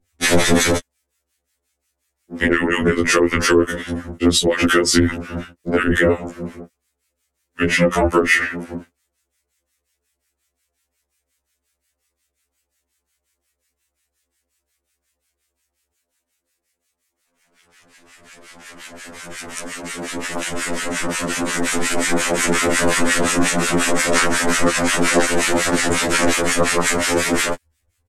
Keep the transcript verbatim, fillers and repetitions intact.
You know, we'll get the truck, the truck. Just watch a cutscene. There you go. Mission accomplished.